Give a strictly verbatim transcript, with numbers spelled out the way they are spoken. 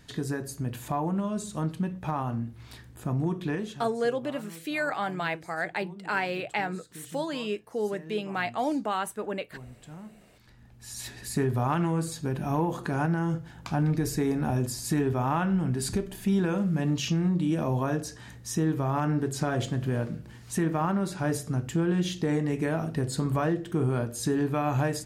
gesetzt mit Faunus und mit Pan. Vermutlich a little bit of a fear on my part. I, I am fully cool with being my own boss, but when it Silvanus wird auch gerne angesehen als Silvan und es gibt viele Menschen, die auch als Silvan bezeichnet werden. Silvanus heißt natürlich derjenige, der zum Wald gehört. Silva heißt